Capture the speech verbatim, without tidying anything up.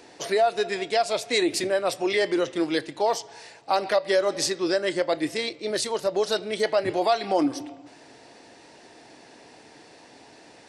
Χρειάζεται τη δικιά σας στήριξη. Είναι ένας πολύ έμπειρος κοινοβουλευτικός. Αν κάποια ερώτησή του δεν έχει απαντηθεί, είμαι σίγουρος θα μπορούσε να την είχε επανυποβάλει μόνος του.